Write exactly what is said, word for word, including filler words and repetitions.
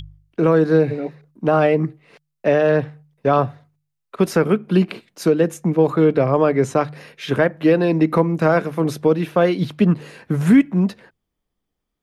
Leute, ja. nein. Äh, ja, kurzer Rückblick zur letzten Woche. Da haben wir gesagt, schreibt gerne in die Kommentare von Spotify. Ich bin wütend